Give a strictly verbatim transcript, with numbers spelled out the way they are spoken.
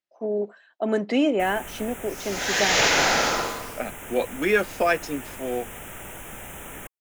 cu, uh, mântuirea și nu cu sinucizarea. Uh, what we are fighting for